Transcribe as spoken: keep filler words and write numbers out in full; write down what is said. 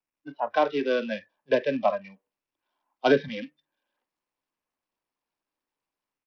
സർക്കാർ ചെയ്തതെന്ന് ഡറ്റൻ പറഞ്ഞു. അതേസമയം